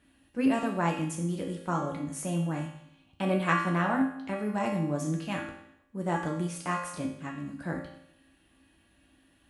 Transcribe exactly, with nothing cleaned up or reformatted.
Three other wagons immediately followed in the same way, and in half an hour every wagon was in camp, without the least accident having occurred.